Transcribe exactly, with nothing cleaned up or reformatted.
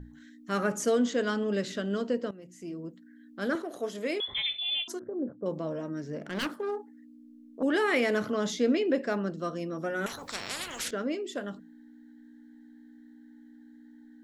הרצון שלנו לשנות את המציאות, אנחנו חושבים צריכים לכתוב בעולם הזה. אנחנו, אולי אנחנו אשמים בכמה דברים, אבל אנחנו כאלה מושלמים שאנחנו